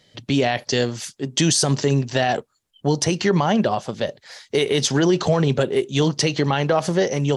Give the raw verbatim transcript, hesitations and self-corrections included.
be active, do something that will take your mind off of it. it it's really corny, but it, you'll take your mind off of it and you'll